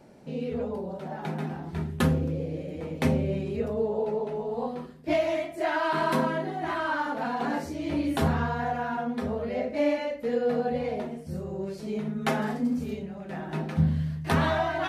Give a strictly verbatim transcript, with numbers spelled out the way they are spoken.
이로다 에요 배짜는 아가씨 사랑 노래 배틀에 수십만 진우라